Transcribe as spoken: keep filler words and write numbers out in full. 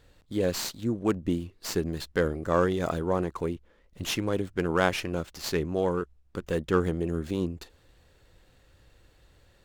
"Yes, you would be," said Miss Berengaria ironically, and she might have been rash enough to say more, but that Durham intervened.